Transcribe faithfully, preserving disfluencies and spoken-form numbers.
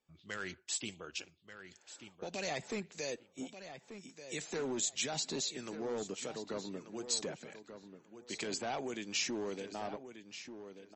Mary Steenburgen. Mary Steenburgen. Well, buddy, I think that, well, buddy, I think that if there was justice in the world, the federal government would step in, because that would ensure that not